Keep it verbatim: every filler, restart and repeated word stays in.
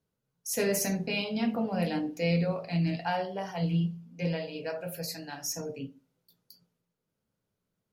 Se desempeña como delantero en el Al-Ahly de la liga profesional saudí.